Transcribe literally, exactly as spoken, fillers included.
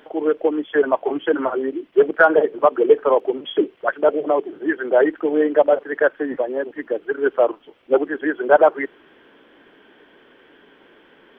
kuru commission ma commission maviri yekutanga Zimbabwe Electoral Commission vachida kuona kuti zvizi ngaitwe uye ingabatsirika sei panyaya kuti igadzirire sarudzo nekuti zvizi ngada kuita